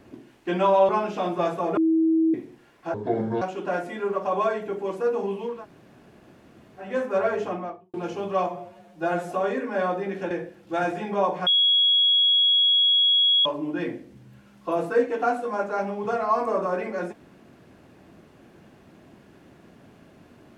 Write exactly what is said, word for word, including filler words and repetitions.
که نوآوران شانزده ساله نقش و تأثیر رقبایی که فرصت حضور هرگز برایشان مقبول نشد را در سایر میادین خیلی و از این باب آزموده ایم. خواسته ای که قصد مطرح نمودن آن را داریم از